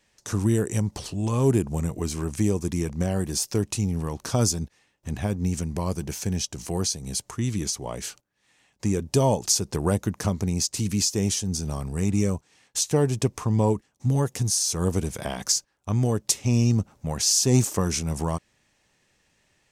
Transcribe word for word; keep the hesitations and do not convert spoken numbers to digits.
career imploded when it was revealed that he had married his thirteen-year-old cousin and hadn't even bothered to finish divorcing his previous wife. The adults at the record companies, T V stations, and on radio started to promote more conservative acts, a more tame, more safe version of rock.